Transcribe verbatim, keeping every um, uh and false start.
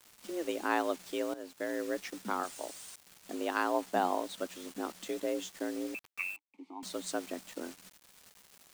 King of the Isle of Kila is very rich and powerful, and the Isle of Bells, which is about two days' journey, is also subject to her.